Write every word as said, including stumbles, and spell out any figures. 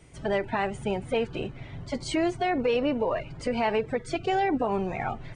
for their privacy and safety to choose their baby boy to have a particular bone marrow